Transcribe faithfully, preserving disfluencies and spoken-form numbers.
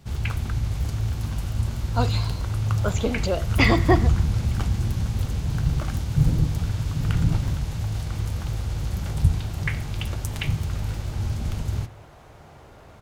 Okay, let's get into it.